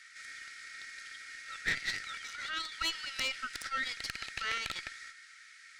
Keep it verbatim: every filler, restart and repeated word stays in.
For Halloween, we made her turn into a wagon.